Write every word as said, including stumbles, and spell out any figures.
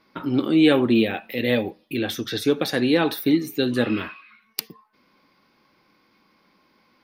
No hi hauria hereu i la successió passaria als fills del germà.